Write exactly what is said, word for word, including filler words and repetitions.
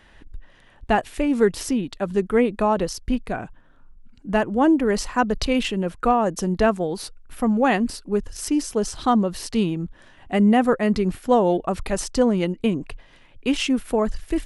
that favored seat of the great goddess Pika, that wondrous habitation of gods and devils, from whence, with ceaseless hum of steam and never-ending flow of Castilian ink, issue forth fifty